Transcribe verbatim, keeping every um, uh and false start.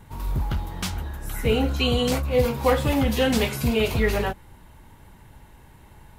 Same thing, and of course when you're done mixing it, you're gonna